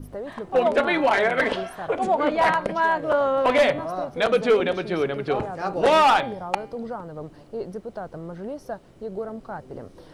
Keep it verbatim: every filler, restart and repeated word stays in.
ผมจะไม่ไหวแล้วนะก็บอกว่ายากมากเลยโอเค number two number two number two one депутатом Мажилиса Егором Капелем